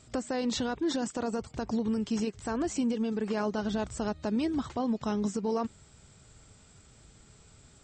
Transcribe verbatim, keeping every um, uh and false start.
Сайын шығатын Жастар азаттықта клубының кезекті саны сендермен бірге алдағы жарты сағатта мен Мақпал Мұқанқызы болам.